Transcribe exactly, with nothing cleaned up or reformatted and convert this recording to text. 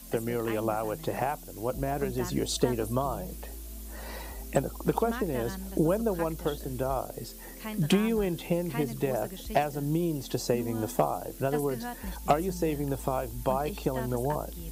They merely allow it to happen. What matters is your state of mind. And the, the question is, when the one person dies, do you intend his death as a means to saving the five? In other words, are you saving the five by killing the one?